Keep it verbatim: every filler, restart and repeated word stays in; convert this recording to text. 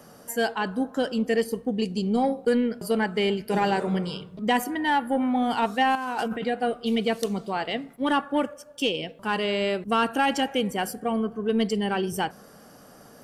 să aducă interesul public din nou în zona de litoral a României. De asemenea, vom avea în perioada imediat următoare un raport cheie care va atrage atenția asupra unor probleme generalizate.